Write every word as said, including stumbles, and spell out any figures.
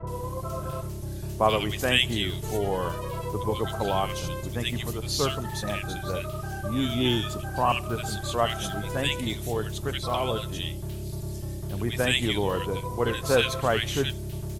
Father, we thank you for the book of Colossians. We thank you for the circumstances that you use to prompt this instruction. We thank you for its Christology. And we thank you, Lord, that what it says Christ should